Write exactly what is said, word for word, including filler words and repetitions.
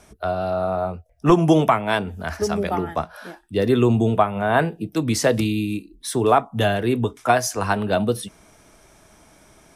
uh, lumbung pangan. Nah, lumbung sampai pangan. lupa. Ya. Jadi lumbung pangan itu bisa disulap dari bekas lahan gambut.